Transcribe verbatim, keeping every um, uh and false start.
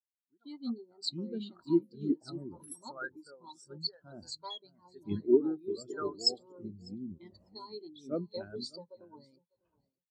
Giving you inspirations, ideas you have come up with these concepts, describing how you in order for us to walk in unity. And guiding you every step of the way.